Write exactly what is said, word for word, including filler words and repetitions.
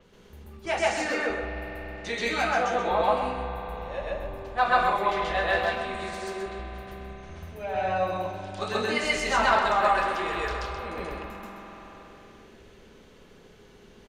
Yes, yes you do. Do, do you have trouble walking? Yeah. Not performing head like you used to? Well, well then this is not the product for you.